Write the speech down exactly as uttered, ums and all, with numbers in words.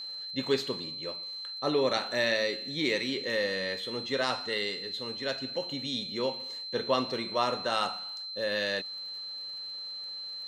di questo video. Allora, eh, ieri eh, sono, girate, sono girati pochi video per quanto riguarda eh,